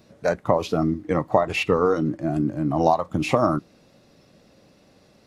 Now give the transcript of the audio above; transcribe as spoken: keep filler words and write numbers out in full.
That caused them, you know, quite a stir and, and, and a lot of concern.